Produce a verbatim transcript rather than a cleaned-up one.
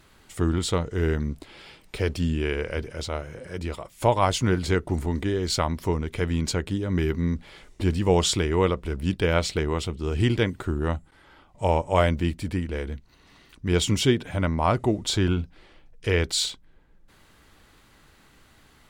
følelser? Øh, kan de, øh, er, altså, er de for rationelle til at kunne fungere i samfundet? Kan vi interagere med dem? Bliver de vores slaver, eller bliver vi deres slaver osv.? Hele den kører, og, og er en vigtig del af det. Men jeg synes set, han er meget god til at